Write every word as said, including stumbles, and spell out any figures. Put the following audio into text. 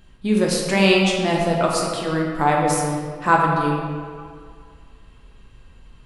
You've a strange method of securing privacy, haven't you?